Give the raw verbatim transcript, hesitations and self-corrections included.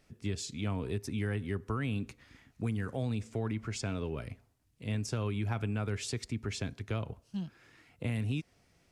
just, you know, it's you're at your brink when you're only forty percent of the way. And so you have another sixty percent to go. Hmm. And he